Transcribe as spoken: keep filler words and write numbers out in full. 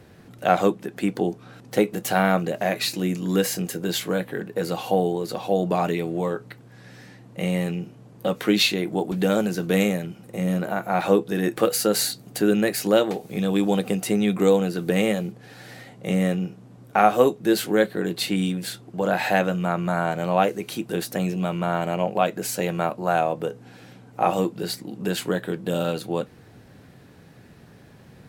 I hope that people take the time to actually listen to this record as a whole, as a whole body of work, and appreciate what we've done as a band. And I, I hope that it puts us to the next level. You know, we want to continue growing as a band, and I hope this record achieves what I have in my mind. And I like to keep those things in my mind. I don't like to say them out loud, but I hope this this record does what